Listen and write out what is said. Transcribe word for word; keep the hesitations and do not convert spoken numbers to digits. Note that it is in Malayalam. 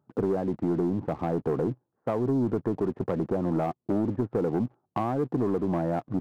റിയാലിറ്റിയുടെയും സഹായത്തോടെ സൗരയൂഥത്തെക്കുറിച്ച് പഠിക്കാനുള്ള ഊർജ്ജസ്വലവും ആഴത്തിലുള്ളതുമായ